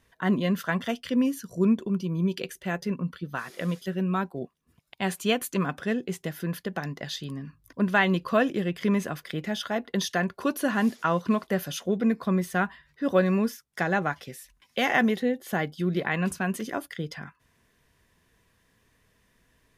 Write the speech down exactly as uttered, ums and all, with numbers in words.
an ihren Frankreich-Krimis rund um die Mimikexpertin und Privatermittlerin Margot. Erst jetzt im April ist der fünfte Band erschienen. Und weil Nicole ihre Krimis auf Kreta schreibt, entstand kurzerhand auch noch der verschrobene Kommissar Hieronymus Galavakis. Er ermittelt seit Juli einundzwanzig auf Kreta.